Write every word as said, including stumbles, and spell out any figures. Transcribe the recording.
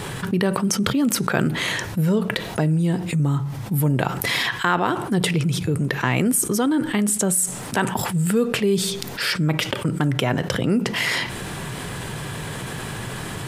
wieder konzentrieren zu können. Wirkt bei mir immer Wunder. Aber natürlich nicht irgendeins, sondern eins, das dann auch wirklich schmeckt und man gerne trinkt.